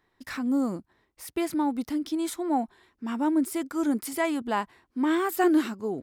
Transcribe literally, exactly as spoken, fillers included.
गिखाङो! स्पेस मावबिथांखिनि समाव माबा मोनसे गोरोन्थि जायोब्ला मा जानो हागौ?